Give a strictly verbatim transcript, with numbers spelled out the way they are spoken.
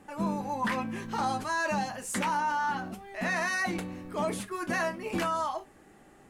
Hamara sa ey koşku den ya